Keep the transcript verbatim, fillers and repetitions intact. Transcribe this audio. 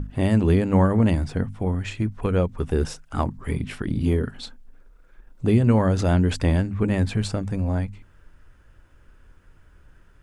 And Leonora would answer, for she put up with this outrage for years. Leonora, as I understand, would answer something like,